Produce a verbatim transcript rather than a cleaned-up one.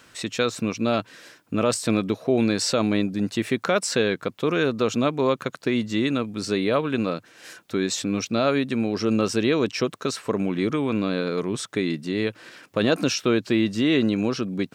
Сейчас нужна нравственно-духовная самоидентификация, которая должна была как-то идейно заявлена. То есть нужна, видимо, уже назрела четко сформулированная русская идея. Понятно, что эта идея не может быть